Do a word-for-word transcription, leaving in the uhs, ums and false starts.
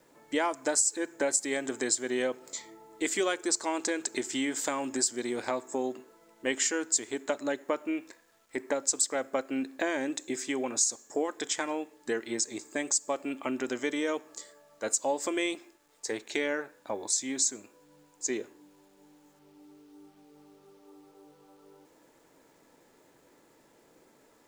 Yeah, that's it. That's the end of this video. If you like this content, if you found this video helpful, make sure to hit that like button, hit that subscribe button, and if you want to support the channel, there is a thanks button under the video. That's all for me. Take care. I will see you soon. See ya.